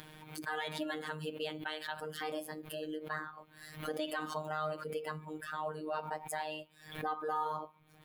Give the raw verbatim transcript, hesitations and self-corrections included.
อะไรที่มันทำให้เปลี่ยนไปคะคนไข้ได้สังเกตหรือเปล่าพฤติกรรมของเราหรือพฤติกรรมของเขาหรือว่าปัจจัยรอบๆ